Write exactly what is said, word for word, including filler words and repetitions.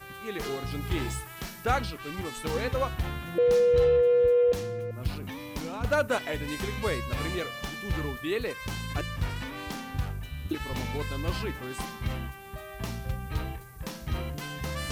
или Origin Case. Также, помимо всего этого, нажим. Да-да-да, это не кликбейт. Например, ютуберу Вели или промокод на ножи, то есть